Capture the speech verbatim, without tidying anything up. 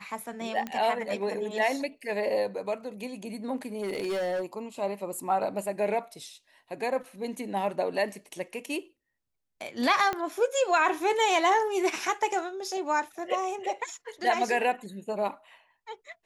حاسه ان هي لا، ممكن اه حد ما يفهمهاش. لعلمك برضو الجيل الجديد ممكن ي- ي- يكون مش عارفها، بس ما بس جربتش. هجرب في بنتي النهارده اقول لها انت بتتلككي. لا المفروض يبقوا عارفينها، يا لهوي ده حتى كمان مش هيبقوا عارفينها هنا. دول لا، ما عايشين. جربتش بصراحه.